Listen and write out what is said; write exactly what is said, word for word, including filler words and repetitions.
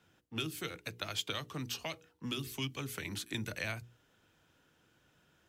medført, at der er større kontrol med fodboldfans, end der er